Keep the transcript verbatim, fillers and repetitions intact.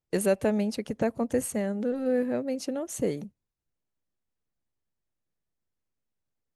Exatamente o que está acontecendo, eu realmente não sei.